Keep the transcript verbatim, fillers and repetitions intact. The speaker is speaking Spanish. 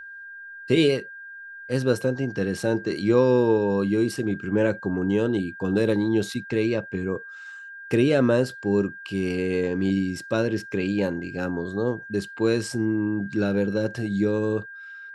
Sí, es bastante interesante. Yo, yo hice mi primera comunión y cuando era niño sí creía, pero creía más porque mis padres creían, digamos, ¿no? Después, mm, la verdad, yo